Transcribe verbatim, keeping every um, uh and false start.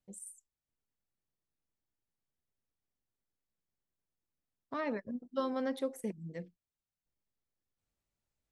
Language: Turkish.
Vay be, mutlu olmana çok sevindim.